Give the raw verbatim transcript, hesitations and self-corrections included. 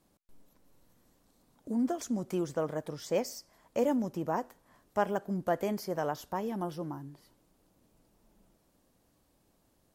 Un dels motius del retrocés era motivat per la competència de l'espai amb els humans.